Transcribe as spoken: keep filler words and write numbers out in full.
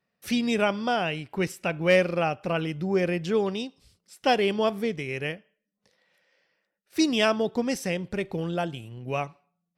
Finirà mai questa guerra tra le due regioni? Staremo a vedere. Finiamo come sempre con la lingua.